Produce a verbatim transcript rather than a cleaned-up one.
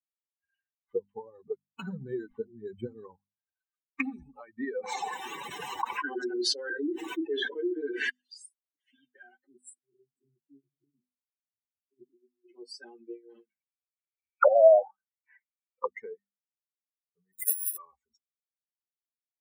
so far, but Mayor sent me a general idea. Oh, I'm sorry. There's quite a bit of feedback with the sound being on. Uh, okay. Let me turn that off.